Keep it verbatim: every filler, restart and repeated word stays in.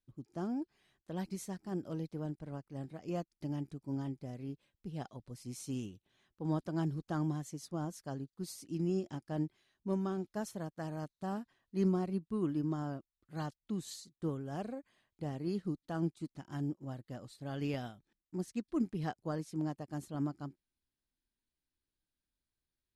hutang telah disahkan oleh Dewan Perwakilan Rakyat dengan dukungan dari pihak oposisi. Pemotongan hutang mahasiswa sekaligus ini akan memangkas rata-rata lima ribu lima ratus dolar dari hutang jutaan warga Australia. Meskipun pihak koalisi mengatakan selama kampanye